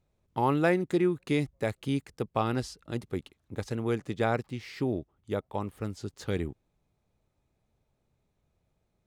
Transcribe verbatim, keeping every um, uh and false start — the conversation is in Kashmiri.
آن لائن کٔرِو کینٛہہ تحقیق تہٕ پانَس أنٛدۍ پٔکۍ گژھَن وٲلۍ تجارتی شو یا کانفرنسہٕ ژھٲرِو۔